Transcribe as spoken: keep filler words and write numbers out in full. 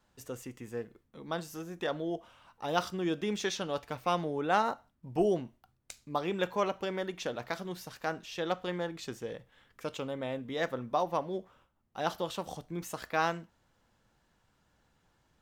מנצ'סטר סיטי זה, מנצ'סטר סיטי אמרו, אנחנו יודעים שיש לנו התקפה מעולה, בום, מראים לכל הפרמייר ליג שלקחנו שחקן של הפרמייר ליג, שזה קצת שונה מה-אן בי איי, אבל הם באו ואמרו, אנחנו עכשיו חותמים שחקן